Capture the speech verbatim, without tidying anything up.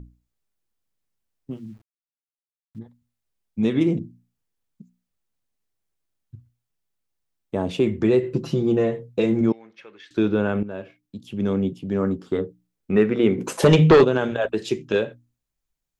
Hı. Ne bileyim. Yani şey Brad Pitt'in yine en yoğun çalıştığı dönemler iki bin on-iki bin on iki. Ne bileyim Titanic de o dönemlerde çıktı.